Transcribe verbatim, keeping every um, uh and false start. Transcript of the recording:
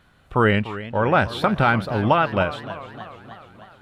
per inch or less, sometimes a lot less.